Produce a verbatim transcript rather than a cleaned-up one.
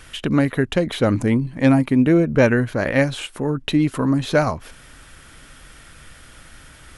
to make her take something, and I can do it better if I ask for tea for myself.